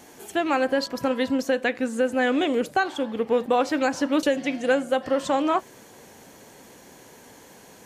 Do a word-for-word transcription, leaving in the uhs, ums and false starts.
Swem, ale też postanowiliśmy sobie tak ze znajomymi, już starszą grupą, bo osiemnaście plus wszędzie, gdzie nas zaproszono.